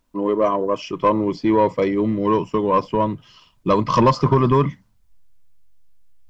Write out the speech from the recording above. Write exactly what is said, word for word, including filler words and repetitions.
نويبع وراس شيطان وسيوة وفيوم والأقصر وأسوان. لو أنت خلصت كل دول